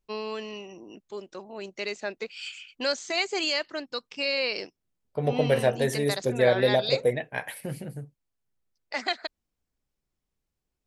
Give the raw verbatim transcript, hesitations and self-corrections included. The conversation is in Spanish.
Un punto muy interesante. No sé, sería de pronto que Como conversar mm, de eso y intentaras después de primero darle la hablarle. proteína. Ah.